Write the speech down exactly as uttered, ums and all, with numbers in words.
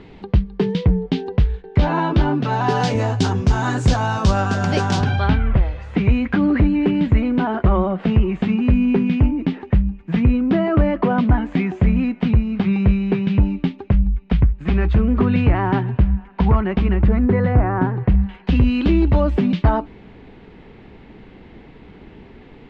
Kama mbaya ama sawa, siku hizi maofisi zimewekwa ma C C T V, zinachungulia kuona kinachoendelea ili bosi up